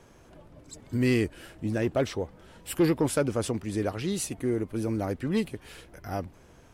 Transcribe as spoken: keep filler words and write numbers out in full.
Mais ils n'avaient pas le choix. Ce que je constate de façon plus élargie, c'est que le président de la République a